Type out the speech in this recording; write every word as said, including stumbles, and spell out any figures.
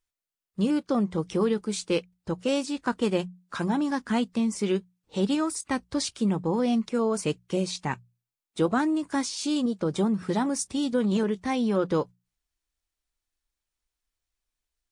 ニュートンと協力して時計仕掛けで鏡が回転するヘリオスタット式の望遠鏡を設計した。ジョバンニ・カッシーニとジョン・フラムスティードによる太陽と